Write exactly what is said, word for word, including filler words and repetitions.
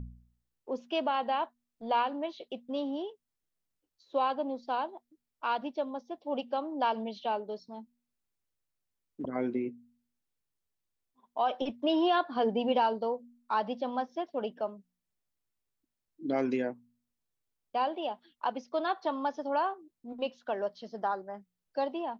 उसके बाद आप लाल मिर्च इतनी ही स्वाद अनुसार, आधी चम्मच से थोड़ी कम लाल मिर्च डाल दो इसमें। डाल दी। और इतनी ही आप हल्दी भी डाल दो, आधी चम्मच से थोड़ी कम। डाल दिया। डाल दिया। अब इसको ना चम्मच से थोड़ा मिक्स कर लो अच्छे से दाल में। कर दिया।